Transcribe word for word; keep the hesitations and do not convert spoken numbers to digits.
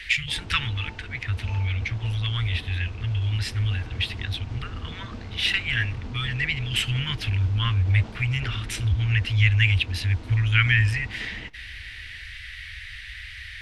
Üçüncüsünü tam olarak tabii ki hatırlamıyorum. Çok uzun zaman geçti üzerinden. Babamla sinemada izlemiştik en sonunda. Ama şey yani böyle ne bileyim o sonunu hatırlıyorum abi. McQueen'in Hudson Hornet'in yerine geçmesi ve Cruise Ramirez'i